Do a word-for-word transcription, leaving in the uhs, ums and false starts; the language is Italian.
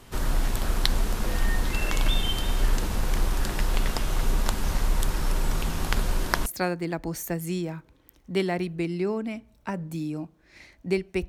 Strada dell'apostasia, della ribellione a Dio, del peccato